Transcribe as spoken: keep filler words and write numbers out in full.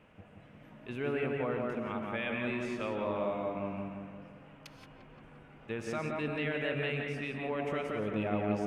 is really important to my family, so um, there's something there that makes it more trustworthy, I would say.